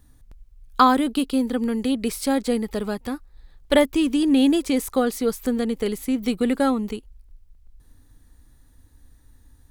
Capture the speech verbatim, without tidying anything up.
ఆరోగ్య కేంద్రం నుండి డిశ్చార్జ్ అయిన తర్వాత ప్రతిదీ నేనే చేసుకోవలసి వస్తుందని తెలిసి దిగులుగా ఉంది.